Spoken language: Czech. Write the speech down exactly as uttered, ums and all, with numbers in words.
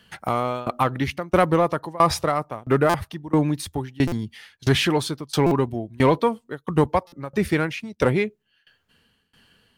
A, a když tam teda byla taková ztráta, dodávky budou mít zpoždění, řešilo se to celou dobu. Mělo to jako dopad na ty finanční trhy?